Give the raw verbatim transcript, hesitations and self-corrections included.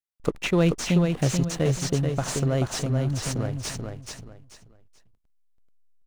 fluctuating, hesitating, vacillating, oscillating.